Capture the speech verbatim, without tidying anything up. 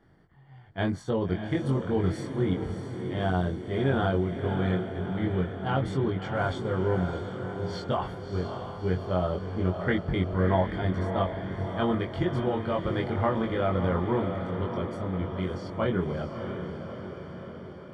And so the kids would go to sleep, and Dana and I would go in, and we would absolutely trash their room with stuff, with, with uh, you know, crepe paper and all kinds of stuff. And when the kids woke up and they could hardly get out of their room because it looked like somebody made a spider web,